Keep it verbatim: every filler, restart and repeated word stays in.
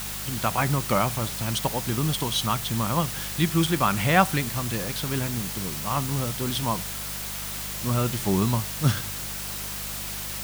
Jamen, der er bare ikke noget at gøre, for han står og bliver ved med at stå og snakke til mig. Han var, lige pludselig var han herreflink ham der, ikke? Så ville han jo, du ved, nej, nu havde, det var ligesom om, nu havde det fået mig.